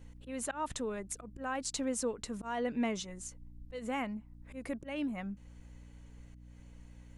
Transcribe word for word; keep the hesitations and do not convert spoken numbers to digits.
He was afterwards obliged to resort to violent measures, but then, who could blame him?